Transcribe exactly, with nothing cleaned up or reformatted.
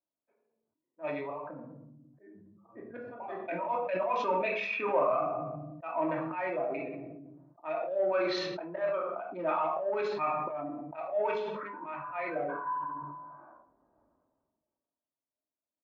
No, you're welcome. And, al- and also make sure that on the highlight, I always, I never, you know, I always have, um, I always print my highlight